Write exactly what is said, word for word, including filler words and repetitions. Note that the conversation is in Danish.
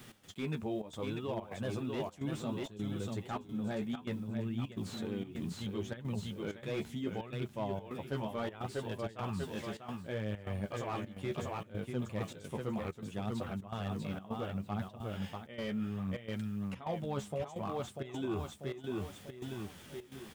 skinne på og så videre. Han er sådan lidt tvivlsom til, til kampen nu her i weekenden mod Eagles. Deebo Samuel greb fire bolde for femogfyrre yards til sammen. Og så var han i kit, og så var han fem catches for femoghalvfems yards, så han var en afgørende faktor. Cowboys forsvar spillede